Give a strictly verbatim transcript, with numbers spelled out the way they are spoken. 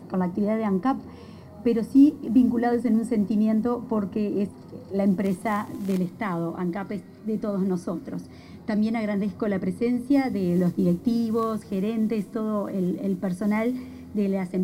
con la actividad de ANCAP, pero sí vinculados en un sentimiento porque es la empresa del Estado, ANCAP es de todos nosotros. También agradezco la presencia de los directivos, gerentes, todo el, el personal de las empresas.